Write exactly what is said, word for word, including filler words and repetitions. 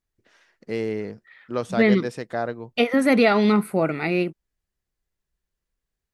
eh, lo saquen Bueno, de ese cargo. esa sería una forma. eh,